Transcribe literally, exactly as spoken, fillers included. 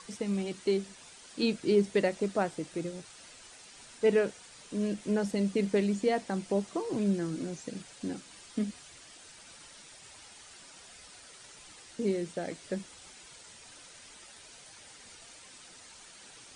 se mete y, y espera que pase, pero, pero n- no sentir felicidad tampoco, uy, no, no sé, no. Sí, exacto.